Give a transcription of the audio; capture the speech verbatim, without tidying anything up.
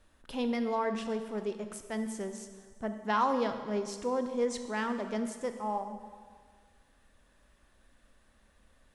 came in largely for the expenses, but valiantly stood his ground against it all.